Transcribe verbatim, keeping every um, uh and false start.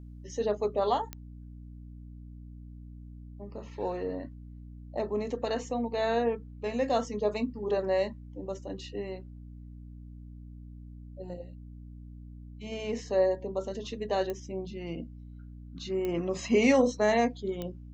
Você já foi pra lá? Nunca foi, né? É bonito, parece ser um lugar bem legal, assim, de aventura, né? Tem bastante. É, isso, é, tem bastante atividade, assim, de, de nos rios, né? Que